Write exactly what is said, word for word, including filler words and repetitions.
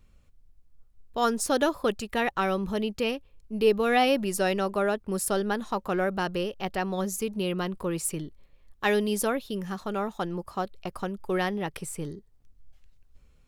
পঞ্চদশ শতিকাৰ আৰম্ভণিতে দেৱ ৰায়ে বিজয়নগৰত মুছলমানসকলৰ বাবে এটা মছজিদ নিৰ্মাণ কৰিছিল আৰু নিজৰ সিংহাসনৰ সন্মুখত এখন কোৰাণ ৰাখিছিল।